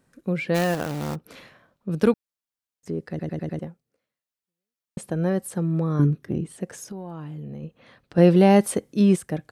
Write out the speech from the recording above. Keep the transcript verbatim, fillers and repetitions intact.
уже а, в другом становится манкой, сексуальной, появляется искорка.